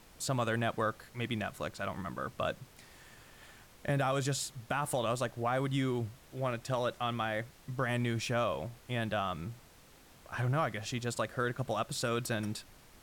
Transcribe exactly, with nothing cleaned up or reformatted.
some other network, maybe Netflix, I don't remember, but, and I was just baffled. I was like, why would you want to tell it on my brand new show? And um, I don't know, I guess she just like heard a couple episodes and